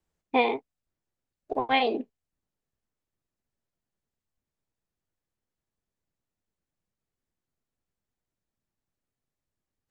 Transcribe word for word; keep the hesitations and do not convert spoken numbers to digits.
হ্যাঁ, ওয়াইন।